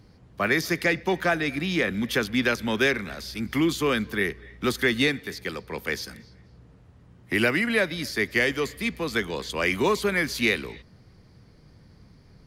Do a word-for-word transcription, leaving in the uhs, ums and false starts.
Parece que hay poca alegría en muchas vidas modernas, incluso entre los creyentes que lo profesan. Y la Biblia dice que hay dos tipos de gozo. Hay gozo en el cielo